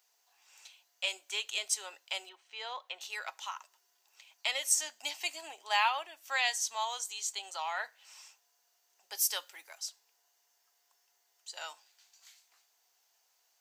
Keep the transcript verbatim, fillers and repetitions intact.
and dig into them, and you feel and hear a pop. And it's significantly loud for as small as these things are, but still pretty gross. So,